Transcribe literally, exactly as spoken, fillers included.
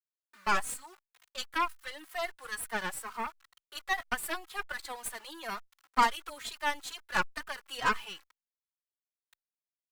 बासू एका फिल्मफेअर पुरस्कारासह इतर असंख्य प्रशंसनीय पारितोषिकांची प्राप्तकर्ती आहे.